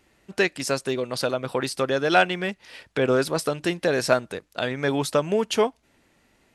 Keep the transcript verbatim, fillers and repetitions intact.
Quizás te digo, no sea la mejor historia del anime, pero es bastante interesante. A mí me gusta mucho.